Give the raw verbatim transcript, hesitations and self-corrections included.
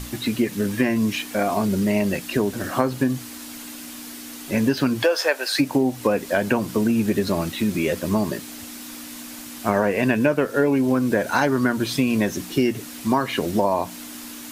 to get revenge uh, on the man that killed her husband. And this one does have a sequel, but I don't believe it is on Tubi at the moment. Alright, and another early one that I remember seeing as a kid, Martial Law.